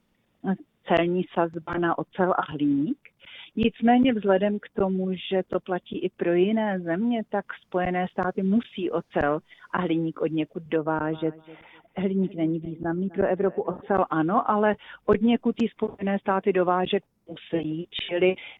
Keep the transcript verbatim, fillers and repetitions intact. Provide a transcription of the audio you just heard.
celní sazba na ocel a hliník. Nicméně vzhledem k tomu, že to platí i pro jiné země, tak Spojené státy musí ocel a hliník odněkud dovážet. Hliník není významný pro Evropu, ocel ano, ale odněkud jí Spojené státy dovážet musí, čili